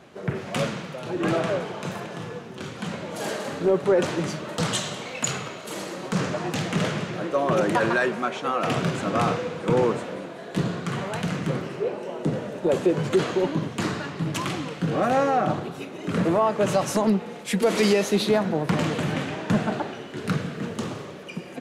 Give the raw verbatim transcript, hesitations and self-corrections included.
No press, please. Attends, il euh, y a le live machin là, ça va. Oh, la tête de con. Voilà. On va voir à quoi ça ressemble. Je suis pas payé assez cher pour...